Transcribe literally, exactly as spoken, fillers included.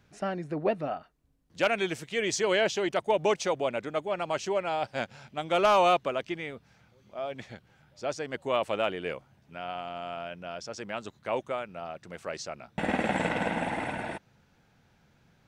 Sun is the weather. Jana nilifikiri sio yesho itakuwa bocho bwana. Tunakuwa na mashua na, na ngalao hapa lakini uh, sasa imekuwa afadhali leo. Na, na sasa imeanza kukauka na tumefurahi sana.